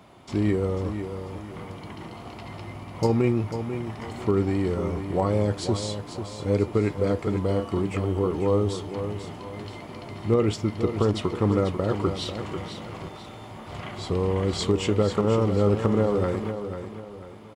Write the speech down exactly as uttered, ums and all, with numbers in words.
The, uh, the uh, homing, homing for the uh, y-axis, I had to put it back in the back originally where it was. Notice that the prints were coming out backwards. So I switched it back around and now they're coming out right.